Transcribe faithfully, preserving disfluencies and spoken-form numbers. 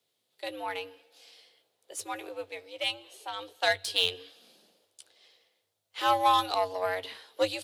Good morning. This morning we will be reading Psalm thirteen. How long, O Lord, will you